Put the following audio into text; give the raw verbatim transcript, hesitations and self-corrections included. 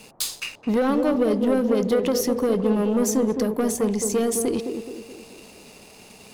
Viwango vya jua vya joto siku ya Jumamosi vitakuwa selisiasi